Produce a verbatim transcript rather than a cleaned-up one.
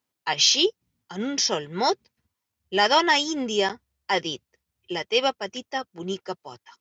Així, en un sol mot, la dona índia ha dit: la teva petita bonica pota.